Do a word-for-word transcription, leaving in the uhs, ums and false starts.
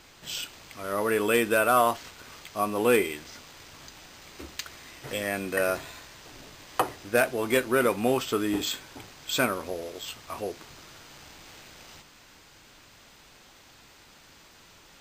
I already laid that off on the lathe, and uh, that will get rid of most of these center holes, I hope.